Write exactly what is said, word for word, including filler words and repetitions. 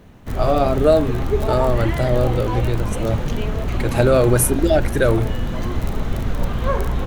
اه على الرمل. اه عملتها برضه قبل كده بصراحة، كانت حلوة أوي بس بنقع كتير أوي.